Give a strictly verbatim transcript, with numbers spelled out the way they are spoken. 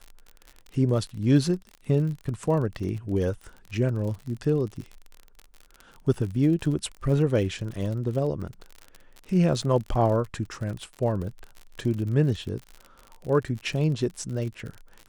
he must use it in conformity with general utility, with a view to its preservation and development. He has no power to transform it, to diminish it, or to change its nature.